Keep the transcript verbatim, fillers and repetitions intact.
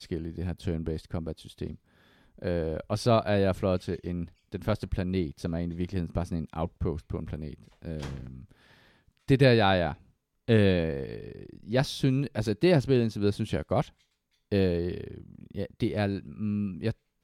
skill i det her turn-based combat system. Uh, og så er jeg fløjet til en, den første planet, som er i virkeligheden bare sådan en outpost på en planet. Uh, det der jeg er. Uh, jeg synes, altså det her spil indtil videre, synes jeg er godt. Uh, ja, det er, mm, jeg